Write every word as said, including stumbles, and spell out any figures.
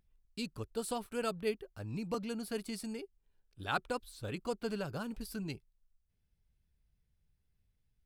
ఈ కొత్త software update అన్ని బగ్లను సరిచేసింది, ల్యాప్టాప్ సరికొత్తది లాగా అనిపిస్తుంది!